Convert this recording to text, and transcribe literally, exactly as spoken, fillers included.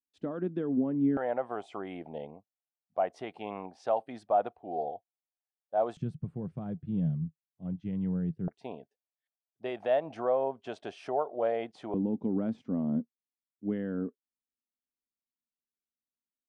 started their one-year anniversary evening by taking selfies by the pool. That was just before five p.m. on January thirteenth. They then drove just a short way to a local restaurant where